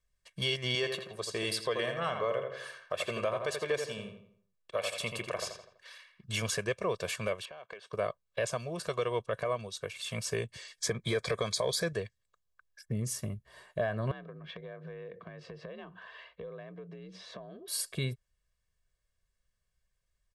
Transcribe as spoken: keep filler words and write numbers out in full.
E ele ia, tipo, você escolhendo, ah, agora, acho que não dava pra escolher assim. Eu acho que tinha que ir pra, de um C D para outro. Acho que não dava, tipo, ah, eu quero escutar essa música, agora eu vou para aquela música. Acho que tinha que ser, você ia trocando só o C D. Sim, sim. É, não lembro, não cheguei a ver, conhecer isso aí, não. Eu lembro de sons que